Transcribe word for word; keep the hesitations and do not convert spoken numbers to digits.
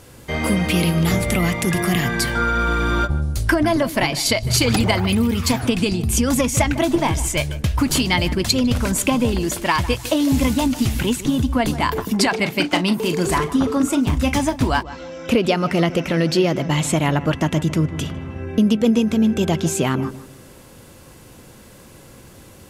Compiere un altro atto di coraggio. Con HelloFresh scegli dal menù ricette deliziose e sempre diverse. Cucina le tue cene con schede illustrate e ingredienti freschi e di qualità, già perfettamente dosati e consegnati a casa tua. Crediamo che la tecnologia debba essere alla portata di tutti, indipendentemente da chi siamo.